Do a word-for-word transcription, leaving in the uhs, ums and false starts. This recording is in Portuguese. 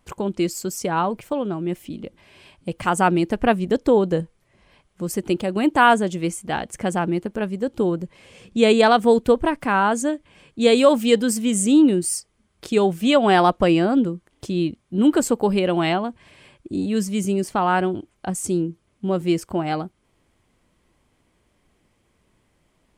pro contexto social, que falou, não, minha filha, é, casamento é pra vida toda. Você tem que aguentar as adversidades. Casamento é pra vida toda. E aí ela voltou pra casa e aí ouvia dos vizinhos que ouviam ela apanhando, que nunca socorreram ela, e os vizinhos falaram assim, uma vez com ela,